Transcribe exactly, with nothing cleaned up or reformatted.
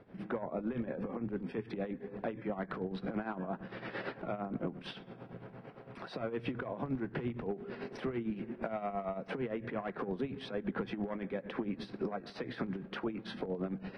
you've got a limit of one hundred fifty A P I calls an hour. Um, oops. So if you've got one hundred people, three uh, three A P I calls each, say, because you want to get tweets, like six hundred tweets for them,